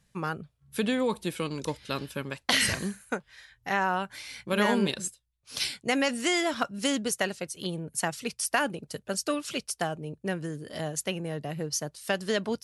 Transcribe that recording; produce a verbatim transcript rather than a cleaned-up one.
Man. För du åkte ju från Gotland för en vecka sedan. Ja, var det men, ångest? Nej, men vi, vi beställde faktiskt in så här flyttstädning, typ en stor flyttstädning när vi eh, stängde ner det där huset. För att vi har bott